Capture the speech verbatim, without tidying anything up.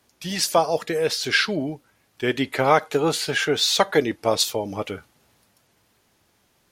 Dies war auch der erste Schuh, der die charakteristische Saucony-Passform hatte.